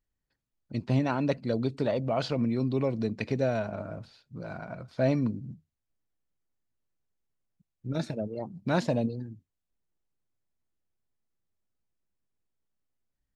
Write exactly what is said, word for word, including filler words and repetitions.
انت هنا عندك لو جبت لعيب ب عشرة مليون دولار ده انت كده ف- فاهم. مثلا يعني مثلا يعني